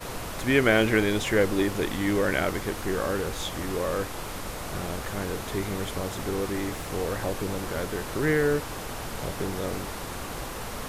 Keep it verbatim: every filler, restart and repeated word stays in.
to be a manager in the industry, I believe that you are an advocate for your artists. You are uh, kind of taking responsibility for helping them guide their career, helping them